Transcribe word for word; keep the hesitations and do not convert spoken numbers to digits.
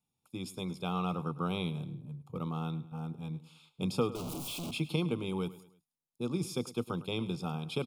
these things down out of her brain and, and put them on, on and and so the, she, she came to me with at least six different game designs. She had